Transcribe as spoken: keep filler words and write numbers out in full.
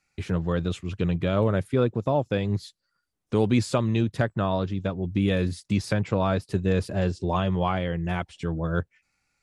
of where this was going to go. And I feel like with all things, there will be some new technology that will be as decentralized to this as LimeWire and Napster were.